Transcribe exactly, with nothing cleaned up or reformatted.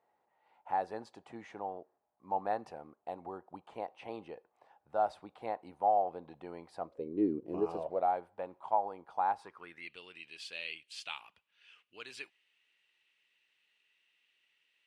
has institutional momentum, and we're, we can't change it. Thus, we can't evolve into doing something new. And wow. This is what I've been calling classically the ability to say, stop. What is it?